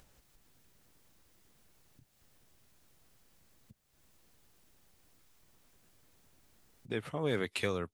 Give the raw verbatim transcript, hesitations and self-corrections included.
They probably have a killer